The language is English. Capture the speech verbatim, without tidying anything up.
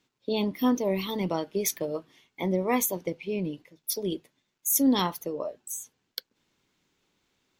He encountered Hannibal Gisco and the rest of the Punic fleet soon afterwards.